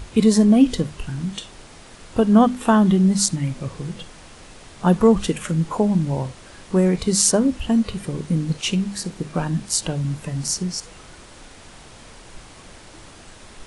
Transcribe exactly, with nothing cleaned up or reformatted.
It is a native plant, but not found in this neighbourhood. I brought it from Cornwall, where it is so plentiful in the chinks of the granite stone fences.